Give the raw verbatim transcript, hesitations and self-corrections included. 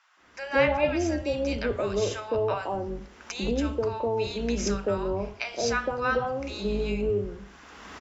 The The library library recently recently did a did a roadshow roadshow on on Djoko Djoko Wibisono and Shangguan Liuyun.